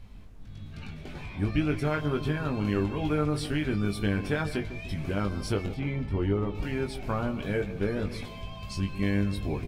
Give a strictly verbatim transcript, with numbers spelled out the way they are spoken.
You'll be the talk of the town when you roll down the street in this fantastic two thousand seventeen Toyota Prius Prime Advanced. Sleek and sporty.